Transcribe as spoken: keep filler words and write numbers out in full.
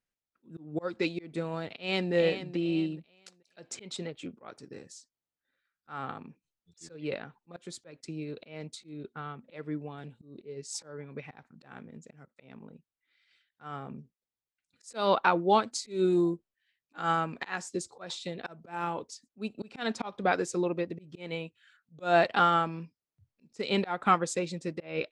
the work that you're doing and the and, the and, and attention that you brought to this. Um, so yeah, much respect to you and to um, everyone who is serving on behalf of Diamonds and her family. Um, so I want to um, ask this question about, we, we kind of talked about this a little bit at the beginning, but um, to end our conversation today,